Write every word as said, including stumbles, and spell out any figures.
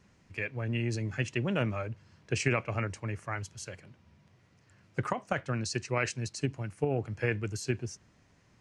get when you're using H D window mode to shoot up to one hundred twenty frames per second. The crop factor in this situation is two point four compared with the Super